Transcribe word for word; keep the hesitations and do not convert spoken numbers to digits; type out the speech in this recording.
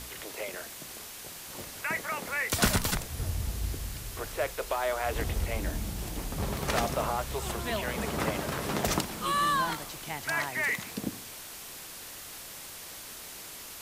container. Sniper on place! Protect the biohazard container. Stop the hostiles from securing the container. You can run, but you can't hide.